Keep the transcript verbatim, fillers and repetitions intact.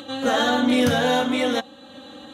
Love me, love me, love me.